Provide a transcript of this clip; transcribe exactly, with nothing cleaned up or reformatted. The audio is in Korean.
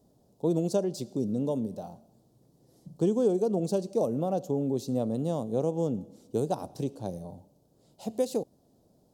거기 농사를 짓고 있는 겁니다. 그리고 여기가 농사 짓기 얼마나 좋은 곳이냐면요. 여러분, 여기가 아프리카예요. 햇볕이